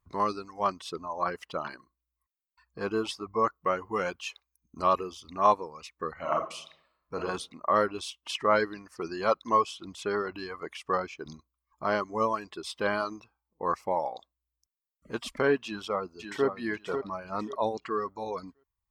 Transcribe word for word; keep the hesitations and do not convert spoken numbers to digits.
more than once in a lifetime. It is the book by which, not as a novelist perhaps, but as an artist striving for the utmost sincerity of expression, I am willing to stand or fall. Its pages are the tribute of my unalterable and